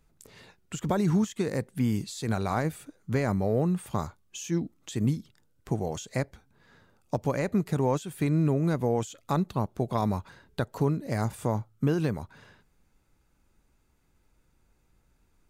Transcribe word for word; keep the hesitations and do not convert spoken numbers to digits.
Du skal bare lige huske, at vi sender live hver morgen fra syv til ni på vores app. Og på appen kan du også finde nogle af vores andre programmer, der kun er for medlemmer.